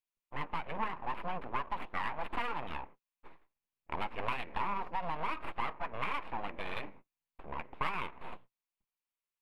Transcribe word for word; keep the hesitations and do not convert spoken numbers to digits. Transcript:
Bapak Iwan listening to what the spirit was telling you. And if you made those, then the next step would naturally be to make plans.